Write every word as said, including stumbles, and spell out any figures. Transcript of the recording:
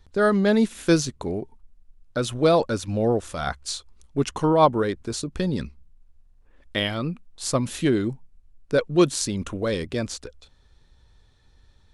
There are many physical as well as moral facts which corroborate this opinion, and some few that would seem to weigh against it.